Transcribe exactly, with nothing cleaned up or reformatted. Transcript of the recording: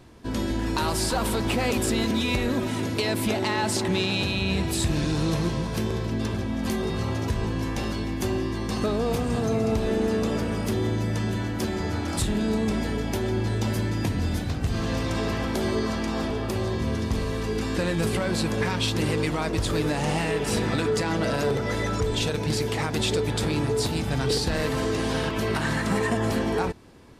I'll suffocate in you if you ask me to. Oh, to. Then in the throes of passion it hit me right between the head. I looked down at her, she had a piece of cabbage stuck between her teeth, and I said